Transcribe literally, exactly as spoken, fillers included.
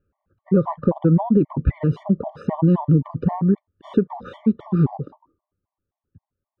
Le raccordement des populations concernées en eau potable se poursuit toujours.